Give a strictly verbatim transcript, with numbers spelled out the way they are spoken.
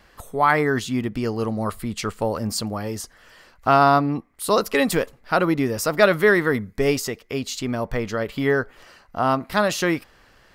requires you to be a little more featureful in some ways. Um, so let's get into it. How do we do this? I've got a very, very basic H T M L page right here. Um, kind of show you